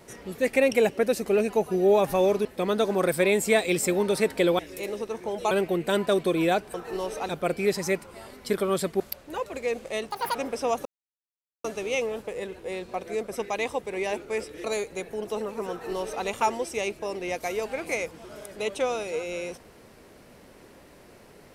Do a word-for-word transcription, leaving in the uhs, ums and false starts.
¿Ustedes creen que el aspecto psicológico jugó a favor, tomando como referencia el segundo set que lo eh, nosotros como ganan con tanta autoridad? Nos... A partir de ese set, Chirco no se pudo. No, porque el partido empezó bastante bien, el, el, el partido empezó parejo, pero ya después de, de puntos nos, nos alejamos y ahí fue donde ya cayó. Creo que, de hecho, eh,